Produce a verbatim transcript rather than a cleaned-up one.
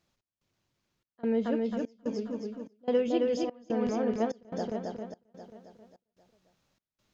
À mesure qu'il discourut, la logique de ses raisonnements le persuada.